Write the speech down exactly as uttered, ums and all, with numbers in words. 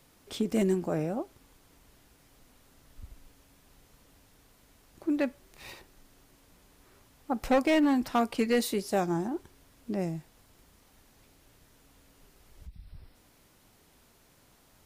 기대는 거예요? 근데 아, 벽에는 다 기댈 수 있잖아요? 네.